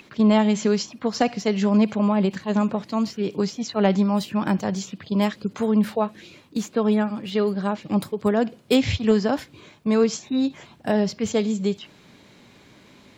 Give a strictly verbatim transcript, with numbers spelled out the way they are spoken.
interdisciplinaire et c'est aussi pour ça que cette journée, pour moi, elle est très importante. C'est aussi sur la dimension interdisciplinaire que, pour une fois, historiens, géographes, anthropologues et philosophes, mais aussi euh, spécialistes d'études